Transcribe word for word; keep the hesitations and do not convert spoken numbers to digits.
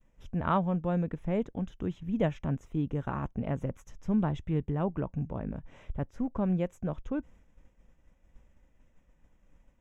Ahornbäume gefällt und durch widerstandsfähigere Arten ersetzt, zum Beispiel Blauglockenbäume. Dazu kommen jetzt noch Tulpen.